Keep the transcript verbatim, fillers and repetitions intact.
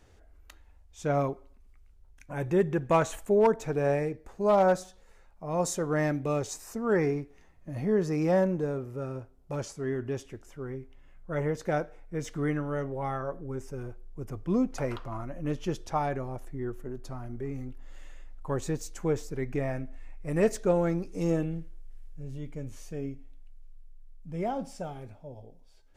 So I did the bus four today, plus I also ran bus three, and here's the end of uh, bus three or district three. Right here, it's got it's green and red wire with a with a blue tape on it, and it's just tied off here for the time being. Of course, it's twisted again, and it's going in, as you can see, the outside holes.